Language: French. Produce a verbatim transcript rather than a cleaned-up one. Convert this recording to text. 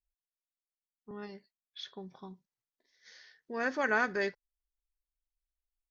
Ouais, je comprends. Ouais, voilà, ben